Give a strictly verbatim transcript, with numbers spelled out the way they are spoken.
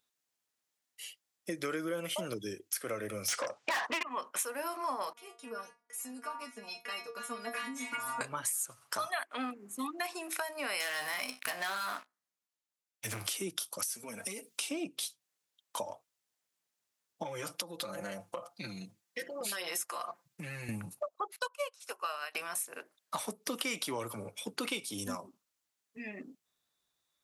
え、どれぐらいの頻度で作られるんですか？いや、でもそれはもうケーキは数ヶ月にいっかいとかそんな感じです。あ、まあそっか。そんな、うん、そんな頻繁にはやらないかな。え、でもケーキか、すごいな。え、ケーキか。あ、やったことないな、やっぱ。うん。やったことないですか？うん。ホットケーキとかあります？あ、ホットケーキはあるかも。ホットケーキいいな。うん。